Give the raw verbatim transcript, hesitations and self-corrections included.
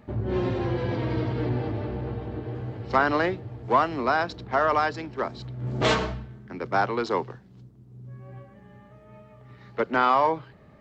Finally, one last paralyzing thrust, and the battle is over. But now,